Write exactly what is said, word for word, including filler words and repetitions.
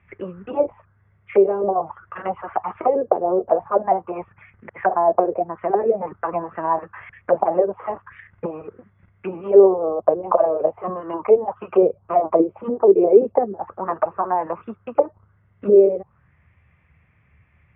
y diez llegamos a, a hacer para personas que es de zona de parques nacionales, en el Parque Nacional Los Alerces, eh, pidió también colaboración en Neuquén, así que treinta y cinco brigadistas más una persona de logística, y el